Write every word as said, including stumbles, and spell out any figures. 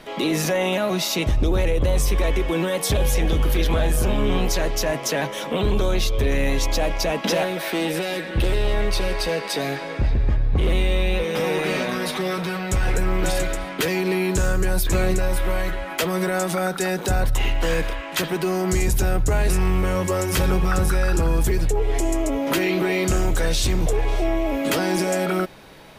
Dizem oh shit, do Eredance fica tipo no headshot. Sinto que fiz mais um cha-cha-cha. Um, dois, três, cha-cha-cha. Nem fiz again, cha-cha-cha. Yeah. Lately na minha Sprite, tamo a gravar até tarde. Trap do mister Price, meu banzelo, banzelo ouvido. Green, green no cachimbo, mais zero.